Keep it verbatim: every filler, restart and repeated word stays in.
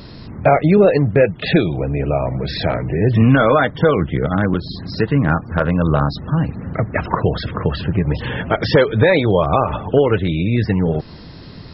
Uh, you were in bed too when the alarm was sounded? No, I told you. I was sitting up having a last pipe. Uh, of course, of course, forgive me. Uh, so there you are, all at ease in your